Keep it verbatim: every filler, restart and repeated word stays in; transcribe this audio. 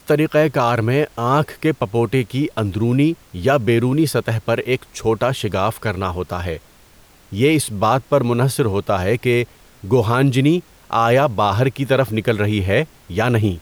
طریقہ کار میں آنکھ کے پپوٹے کی اندرونی یا بیرونی سطح پر ایک چھوٹا شگاف کرنا ہوتا ہے۔ یہ اس بات پر منحصر ہوتا ہے کہ گوہانجنی آیا باہر کی طرف نکل رہی ہے یا نہیں۔